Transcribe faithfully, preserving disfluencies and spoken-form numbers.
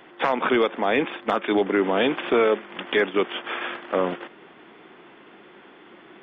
ცალმხრივად მაინც, ნაწილობრივ მაინც, კერძოდ